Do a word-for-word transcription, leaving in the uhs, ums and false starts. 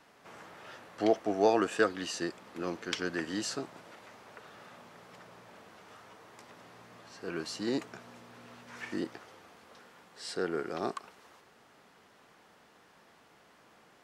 pour pouvoir le faire glisser. Donc je dévisse celle-ci, puis celle-là.